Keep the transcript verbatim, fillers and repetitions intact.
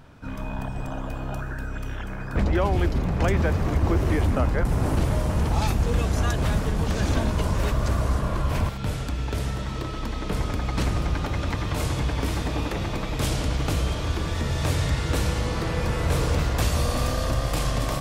It's the only place that we could be stuck, eh? Ah, full of sand, Captain Musa.